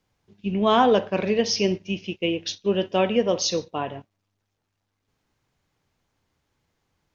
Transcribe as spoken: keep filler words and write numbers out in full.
Continuà la carrera científica i exploratòria del seu pare.